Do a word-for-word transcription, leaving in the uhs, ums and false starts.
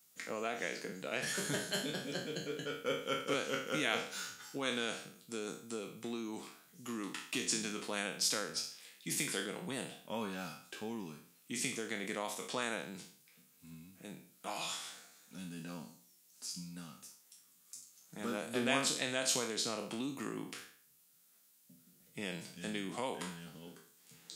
oh, that guy's gonna die. But yeah, when uh, the the blue group gets into the planet and starts, you think they're gonna win. Oh yeah, totally. You think they're gonna get off the planet and mm-hmm. and oh, and they don't. It's nuts. And but that, and that's and that's why there's not a blue group in yeah, A New Hope. In New Hope.